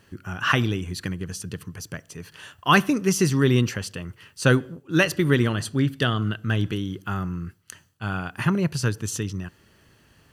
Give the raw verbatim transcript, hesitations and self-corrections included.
uh, Hayley, who's going to give us a different perspective. I think this is really interesting. So let's be really honest. We've done maybe, um, uh, how many episodes this season now?